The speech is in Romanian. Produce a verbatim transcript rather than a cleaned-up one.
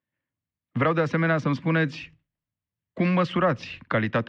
Vreau de asemenea să-mi spuneți cum măsurați calitatea